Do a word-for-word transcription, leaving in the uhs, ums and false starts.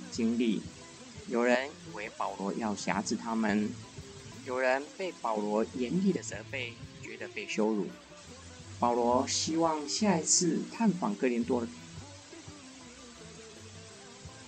经历。有人以为保罗要辖制他们，有人被保罗严厉的责备，觉得被羞辱。保罗希望下一次探访哥林多